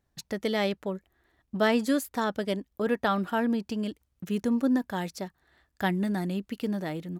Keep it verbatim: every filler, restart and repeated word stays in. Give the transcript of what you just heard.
നഷ്ടത്തിലായപ്പോൾ ബൈജൂസ് സ്ഥാപകൻ ഒരു ടൗൺഹാൾ മീറ്റിംഗിൽ വിതുമ്പുന്ന കാഴ്ച്ച കണ്ണ് നനയിപ്പിക്കുന്നതായിരുന്നു.